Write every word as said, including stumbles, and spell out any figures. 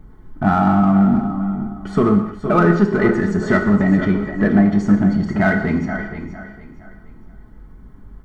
um, sort of, sort of, it's just it's, it's a circle of energy that majors sometimes use to carry things.